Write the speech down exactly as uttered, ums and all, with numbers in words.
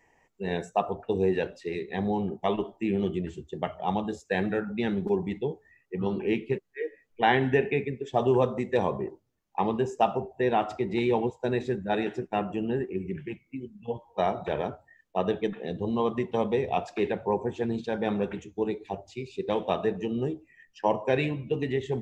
স্থাপত্য হয়ে যাচ্ছে, এমন কালোত্তীর্ণ জিনিস হচ্ছে। বাট আমাদের স্ট্যান্ডার্ড নিয়ে আমি গর্বিত, এবং এই ক্ষেত্রে ক্লায়েন্টদেরকে কিন্তু সাধুবাদ দিতে হবে। আমাদের স্থাপত্যের আজকে যেই অবস্থানে এসে দাঁড়িয়েছে তার জন্য এই যে ব্যক্তি উদ্যোক্তা যারা, তাদেরকে ধন্যবাদ দিতে হবে। আজকে এটা প্রফেশন হিসাবে আমরা কিছু করে খাচ্ছি, সেটাও তাদের জন্যই। সরকারি উদ্যোগে যেসব